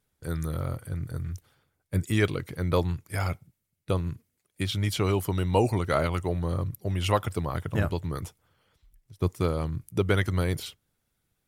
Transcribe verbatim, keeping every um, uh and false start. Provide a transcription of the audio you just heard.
en, uh, en, en, en eerlijk. En dan, ja, dan is er niet zo heel veel meer mogelijk eigenlijk om, uh, om je zwakker te maken dan ja. op dat moment. Dus dat, uh, daar ben ik het mee eens.